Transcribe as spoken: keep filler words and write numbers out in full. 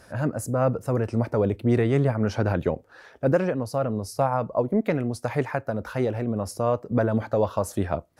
أهم أسباب ثورة المحتوى الكبيرة يلي عم نشهدها اليوم، لدرجة أنه صار من الصعب أو يمكن المستحيل حتى نتخيل هاي المنصات بلا محتوى خاص فيها.